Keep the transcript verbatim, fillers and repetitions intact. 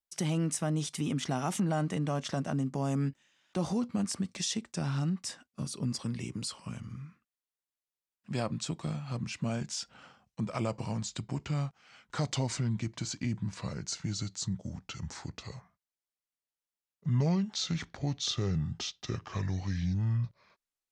hängen zwar nicht wie im Schlaraffenland in Deutschland an den Bäumen, doch holt man's mit geschickter Hand aus unseren Lebensräumen. Wir haben Zucker, haben Schmalz und allerbraunste Butter, Kartoffeln gibt es ebenfalls, wir sitzen gut im Futter. neunzig Prozent der Kalorien